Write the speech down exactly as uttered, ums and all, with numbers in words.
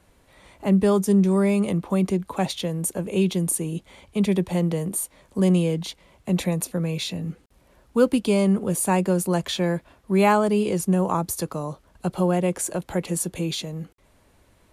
and builds enduring and pointed questions of agency, interdependence, lineage, and transformation. We'll begin with Saigo's lecture, Reality is No Obstacle, A Poetics of Participation.